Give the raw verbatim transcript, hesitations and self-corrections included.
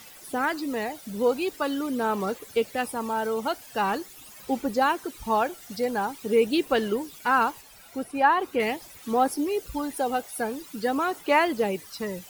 साँझमे भोगी पल्लू नामक एकटा समारोहक काल उपजाक फड़ जेना रेगी पल्लू आ कुसियारकेँ मौसमी फूलसभक सङ्ग जमा कयल जाइत छै।